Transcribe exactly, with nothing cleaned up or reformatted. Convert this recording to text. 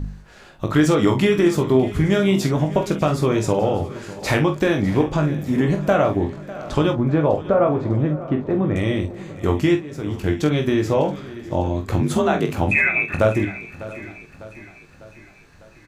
그래서 여기에 대해서도 분명히 지금 헌법재판소에서 잘못된 위법한 일을 했다라고, 전혀 문제가 없다라고 지금 했기 때문에 여기에 대해서 이 결정에 대해서 어, 겸손하게 겸손하게 받아들이